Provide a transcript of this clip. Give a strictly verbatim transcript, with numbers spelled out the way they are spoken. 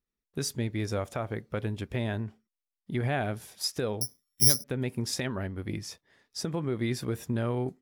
this maybe is off topic, but in Japan, you have still, you have them making samurai movies, simple movies with no